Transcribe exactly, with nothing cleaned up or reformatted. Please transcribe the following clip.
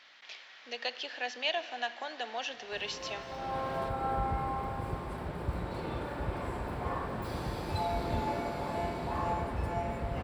До каких размеров анаконда может вырасти?